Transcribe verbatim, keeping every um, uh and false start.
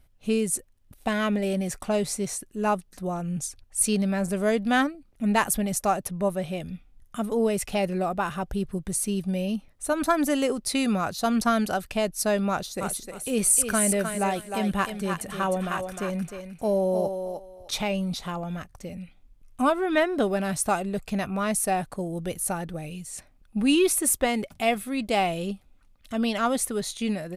his family and his closest loved ones seen him as the roadman, and that's when it started to bother him. I've always cared a lot about how people perceive me. Sometimes a little too much. Sometimes I've cared so much that it's, it's, it's kind of kind like, of like impacted, impacted how I'm how acting, I'm acting or, or changed how I'm acting. I remember when I started looking at my circle a bit sideways. We used to spend every day, I mean, I was still a student at the